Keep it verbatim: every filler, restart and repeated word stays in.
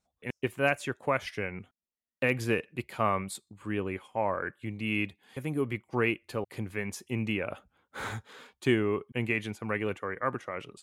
If that's your question, exit becomes really hard. You need, I think it would be great to convince India to engage in some regulatory arbitrages.